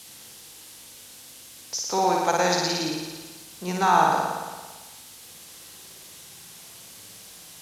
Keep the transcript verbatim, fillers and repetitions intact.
Стой, подожди, не надо.